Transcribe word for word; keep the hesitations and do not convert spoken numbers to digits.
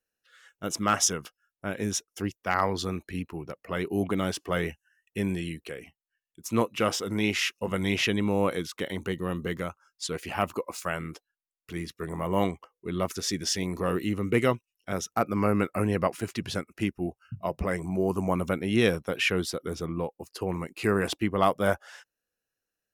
That's massive. That is three thousand people that play organized play in the U K. It's not just a niche of a niche anymore. It's getting bigger and bigger. So if you have got a friend, please bring them along. We'd love to see the scene grow even bigger, as at the moment, only about fifty percent of people are playing more than one event a year. That shows that there's a lot of tournament curious people out there.